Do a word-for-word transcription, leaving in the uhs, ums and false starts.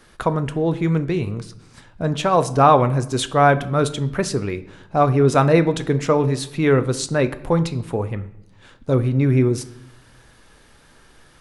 common to all human beings, and Charles Darwin has described most impressively how he was unable to control his fear of a snake pointing for him, though he knew he was